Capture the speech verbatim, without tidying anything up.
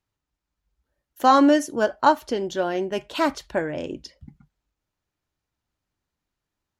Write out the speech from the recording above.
Farmers will often join the cat parade.